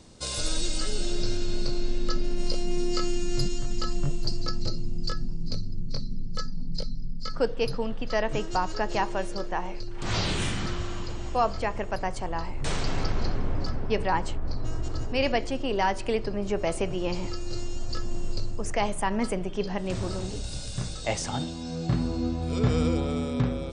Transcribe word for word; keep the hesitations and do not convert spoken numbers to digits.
खुद के खून की तरफ एक बाप का क्या फर्ज होता है वो अब जाकर पता चला है। युवराज, मेरे बच्चे के इलाज के लिए तुमने जो पैसे दिए हैं उसका एहसान मैं जिंदगी भर नहीं भूलूंगी। एहसान?